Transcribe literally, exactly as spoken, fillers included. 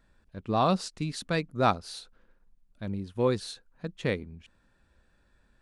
At last he spake thus, and his voice had changed.